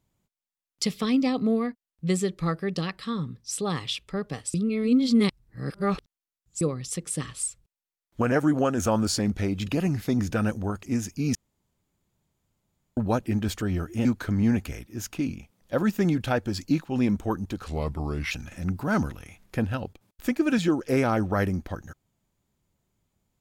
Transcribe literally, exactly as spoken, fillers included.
To find out more, visit parker.com slash purpose. Your success. When everyone is on the same page, getting things done at work is easy. What industry you're in, you communicate is key. Everything you type is equally important to collaboration, and Grammarly can help. Think of it as your A I writing partner.